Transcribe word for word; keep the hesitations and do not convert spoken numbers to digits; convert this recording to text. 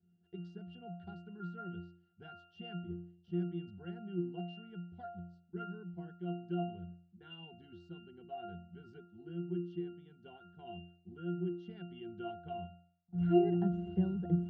Exceptional customer service. That's Champion. Champion's brand new luxury apartments. River Park of Dublin. Now do something about it. Visit live with champion dot com. live with champion dot com. Tired of spills and